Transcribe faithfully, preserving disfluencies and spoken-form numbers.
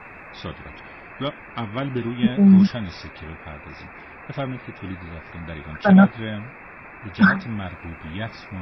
صادرات. اول به روی روشن سکه بپردازیم. بفرمایید که تولید رفتن در ایران چقدر به جهت مرغوبیت ما